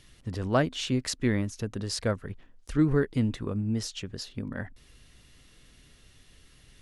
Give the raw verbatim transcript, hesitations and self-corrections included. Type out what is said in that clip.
The delight she experienced at the discovery threw her into a mischievous humor.